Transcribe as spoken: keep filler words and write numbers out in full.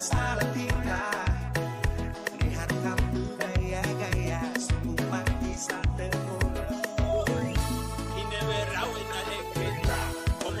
salah tingkah. Lihat kamu gaya-gaya, sungguh mati saat